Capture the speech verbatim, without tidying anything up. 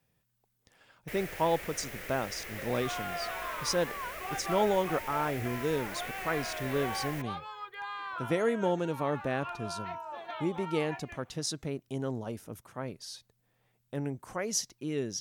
I think Paul puts it the best in Galatians. He said, "It's no longer I who lives, but Christ who lives in me." The very moment of our baptism, we began to participate in a life of Christ. And when Christ is